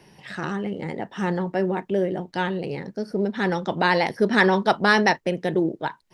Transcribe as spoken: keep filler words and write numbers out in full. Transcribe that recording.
คะอะไรเงี้ยเดี๋ยวพาน้องไปวัดเลยแล้วกันอะไรเงี้ยก็คือไม่พาน้องกลับบ้านแหละคือพาน้องกลับบ้านแบบเป็นกระดูกอะ